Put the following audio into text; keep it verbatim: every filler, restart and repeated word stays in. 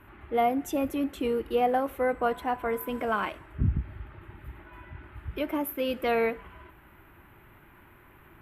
Then change to yellow for both traversing line. You can see the